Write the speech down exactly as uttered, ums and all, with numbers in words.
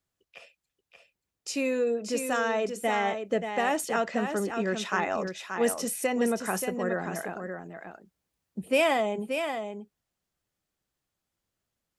to decide, to decide that the that best the outcome best for your child, your child was to send was them across, send the, border them across the border on their own. Then, then